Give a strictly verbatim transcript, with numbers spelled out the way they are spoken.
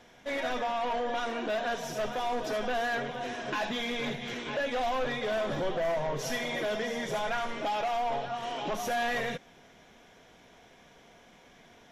من به اسم فاطمه علی به یاری خدا سینه میزنم برا حسین.